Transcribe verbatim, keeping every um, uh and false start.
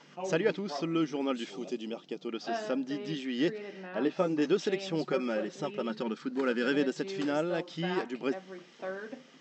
Salut à tous, le journal du foot et du mercato de ce samedi dix juillet. Les fans des deux sélections comme les simples amateurs de football avaient rêvé de cette finale qui, du Brésil...